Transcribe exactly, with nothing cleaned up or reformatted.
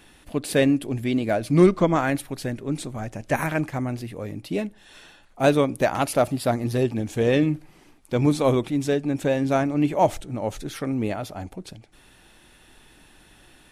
Prozent und weniger als null Komma eins Prozent und so weiter. Daran kann man sich orientieren. Also der Arzt darf nicht sagen, in seltenen Fällen, da muss es auch wirklich in seltenen Fällen sein und nicht oft. Und oft ist schon mehr als ein Prozent.